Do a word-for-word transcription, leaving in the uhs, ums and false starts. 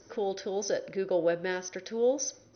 cool tools at Google Webmaster Tools.